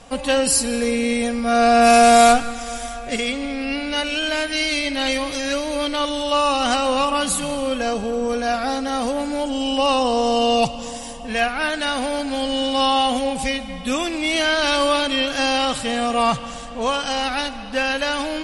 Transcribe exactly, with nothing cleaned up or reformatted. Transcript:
تسليما إن الذين يؤذون الله ورسوله لعنهم الله لعنهم الله في الدنيا والآخرة وأعد لهم